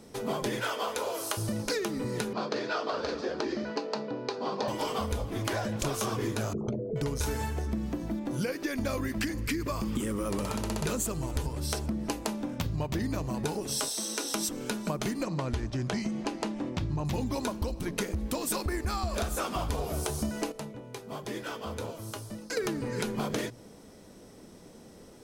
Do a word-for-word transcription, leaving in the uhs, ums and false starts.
Mabina Mabos, Mabina Malejemi, Mabongo Complicated, Mabina, Dose, Legendary King Kiba, yeah, Baba, that's a Mabos, Mabina Mabos, Mabina Malegendi, Mabongo Complicated, Tozobina, that's a Mabos, Mabina Mabos, Mabina.